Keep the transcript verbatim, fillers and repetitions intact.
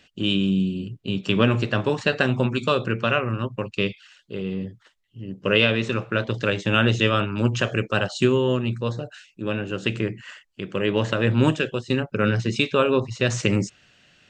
y, y que bueno, que tampoco sea tan complicado de prepararlo, ¿no? Porque eh, eh, por ahí a veces los platos tradicionales llevan mucha preparación y cosas, y bueno, yo sé que, que por ahí vos sabés mucho de cocina, pero necesito algo que sea sencillo